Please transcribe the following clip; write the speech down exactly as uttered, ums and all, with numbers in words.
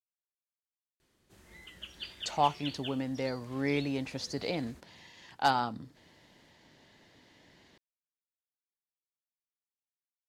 Talking to women they're really interested in. Um,